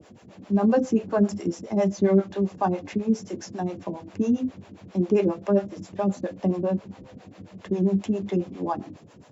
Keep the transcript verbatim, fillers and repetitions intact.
Number sequence is S zero two five three six nine four P and date of birth is twelve September twenty twenty-one.